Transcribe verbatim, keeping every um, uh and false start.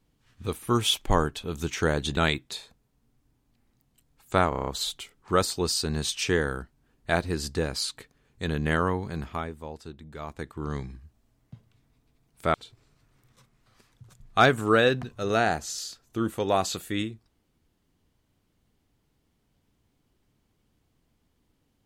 The first part of the tragedight. Faust, restless in his chair, at his desk, in a narrow and high-vaulted Gothic room. Faust. I've read, alas, through philosophy,